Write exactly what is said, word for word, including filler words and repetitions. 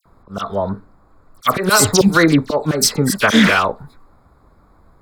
on that one. I think that's what really what makes him stand out.